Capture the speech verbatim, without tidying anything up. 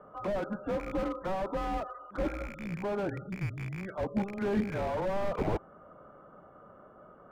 ba ji tabbarka ba kan mana abun rainawa